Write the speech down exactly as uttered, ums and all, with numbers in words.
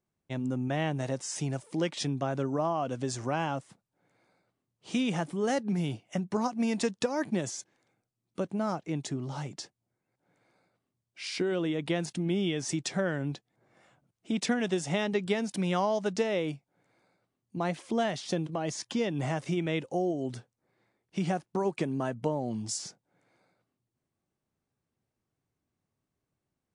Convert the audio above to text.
am the man that hath seen affliction by the rod of his wrath. He hath led me and brought me into darkness, but not into light. Surely against me is he turned. He turneth his hand against me all the day. My flesh and my skin hath he made old. He hath broken my bones.